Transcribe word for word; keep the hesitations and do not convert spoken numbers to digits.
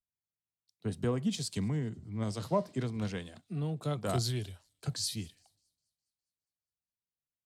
То есть биологически мы на захват и размножение. Ну, как да. звери. Как звери.